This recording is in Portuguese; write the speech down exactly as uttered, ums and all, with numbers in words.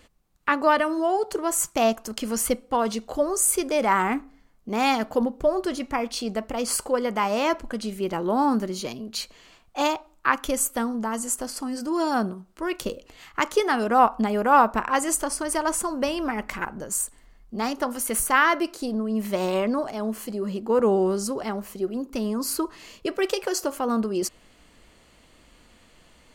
Agora, um outro aspecto que você pode considerar, né, como ponto de partida para a escolha da época de vir a Londres, gente, é a questão das estações do ano. Por quê? Aqui na, Euro- na Europa, as estações elas são bem marcadas, né? Então, você sabe que no inverno é um frio rigoroso, é um frio intenso. E por que que eu estou falando isso?